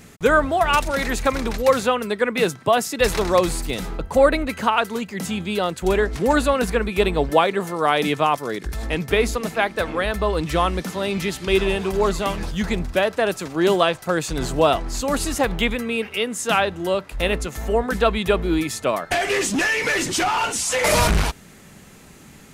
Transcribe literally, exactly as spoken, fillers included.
There are more operators coming to Warzone, and they're going to be as busted as the Rose skin. According to C O D Leaker T V on Twitter, Warzone is going to be getting a wider variety of operators. And based on the fact that Rambo and John McClane just made it into Warzone, you can bet that it's a real-life person as well. Sources have given me an inside look, and it's a former W W E star. And his name is John Cena!